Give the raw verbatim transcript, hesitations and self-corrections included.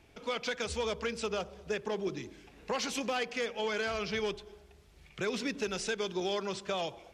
Koja čeka svoga princa da, da je probudi. Prošle su bajke, ovo je realan život. Preuzmite na sebe odgovornost kao